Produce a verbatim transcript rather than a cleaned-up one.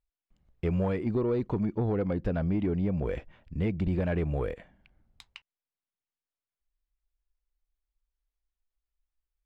ĩmwe igũrũ wa ikũmi ũhũre maita na mirioni ĩmwe nĩ ngiri igana rĩmwe.